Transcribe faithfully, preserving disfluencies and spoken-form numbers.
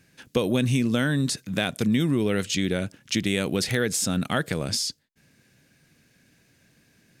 But when he learned that the new ruler of Judah, Judea was Herod's son Archelaus,